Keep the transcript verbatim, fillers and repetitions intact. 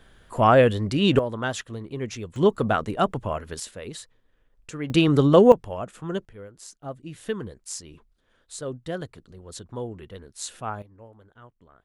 Required indeed all the masculine energy of look about the upper part of his face to redeem the lower part from an appearance of effeminacy, so delicately was it molded in its fine Norman outline.